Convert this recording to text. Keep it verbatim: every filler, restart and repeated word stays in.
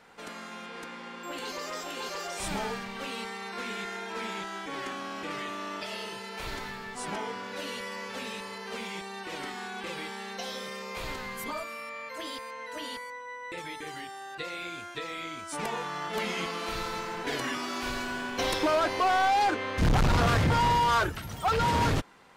Allah Akbar! Allah Akbar! Allah!